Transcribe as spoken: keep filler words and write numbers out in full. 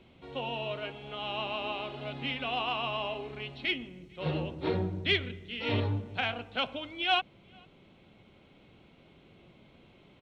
Tornar di Lauricinto, dirti per te pugna